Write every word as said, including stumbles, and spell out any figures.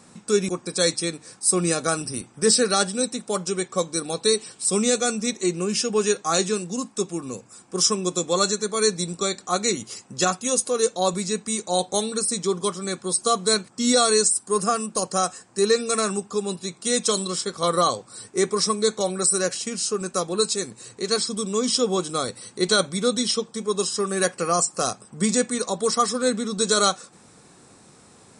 তৈরি করতে চাইছেন সোনিয়া গান্ধী। দেশের রাজনৈতিক পর্যবেক্ষকদের মতে সোনিয়া গান্ধীর এই নৈশভোজের আয়োজন গুরুত্বপূর্ণ। প্রসঙ্গত বলা যেতে পারে, দিন কয়েক আগেই জাতীয় স্তরে অবিজেপি অকংগ্রেসি জোট গঠনের প্রস্তাব দেন টিআরএস প্রধান তথা তেলেঙ্গানার মুখ্যমন্ত্রী কে চন্দ্রশেখর রাও। এ প্রসঙ্গে কংগ্রেসের এক শীর্ষ নেতা বলেছেন, এটা শুধু নৈশভোজ নয়, এটা বিরোধী শক্তি প্রদর্শনের একটা রাস্তা। বিজেপির অপশাসনের বিরুদ্ধে যারা